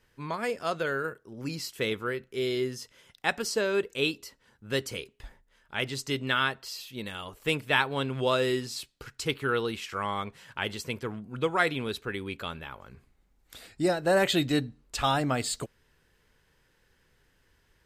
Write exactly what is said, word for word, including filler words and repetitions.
My other least favorite is episode eight, The Tape. I just did not, you know, think that one was particularly strong. I just think the the writing was pretty weak on that one. Yeah, that actually did tie my score.